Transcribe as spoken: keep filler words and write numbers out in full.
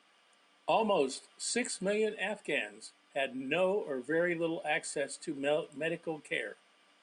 Almost six million Afghans had no or very little access to medical care.